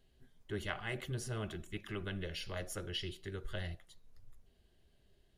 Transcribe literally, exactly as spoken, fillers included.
Durch Ereignisse und Entwicklungen der Schweizer Geschichte geprägt.